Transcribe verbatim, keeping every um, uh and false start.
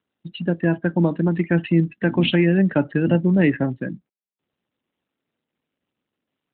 Unibertsitate hartako matematika zientzietako sailaren katedraduna izan zen.